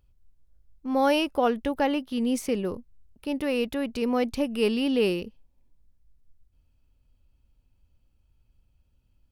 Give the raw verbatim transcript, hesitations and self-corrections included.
মই এই কলটো কালি কিনিছিলোঁ কিন্তু এইটো ইতিমধ্যে গেলিলেই।